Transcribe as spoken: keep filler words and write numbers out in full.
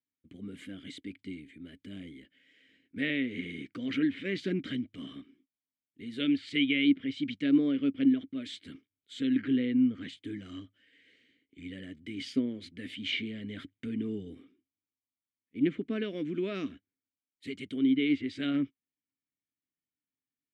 pour me faire respecter, vu ma taille. Mais quand je le fais, ça ne traîne pas. Les hommes s'égayent précipitamment et reprennent leur poste. Seul Glenn reste là. Il a la décence d'afficher un air penaud. Il ne faut pas leur en vouloir. C'était ton idée, c'est ça?